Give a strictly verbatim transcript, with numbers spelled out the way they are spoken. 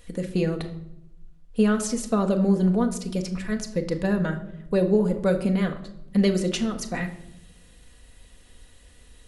for the field. He asked his father more than once to get him transferred to Burma, where war had broken out, and there was a chance for